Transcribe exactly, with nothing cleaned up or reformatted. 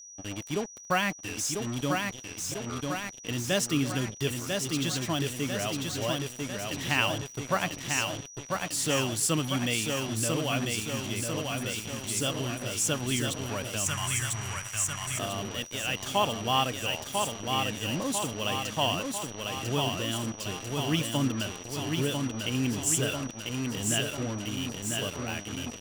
If you don't practice, if you don't you don't practice, then you don't practice. And investing is no different. Investing is just trying to figure out just what trying to figure out how to practice. How to practice. So some of you may know I made several several years before I found Mama. Um, and, and I taught a lot of golf. I taught a lot of, and most of what I taught, most of what I boiled down to three fundamentals: three fundamentals, aim and setup, and that formed the flutter acronym.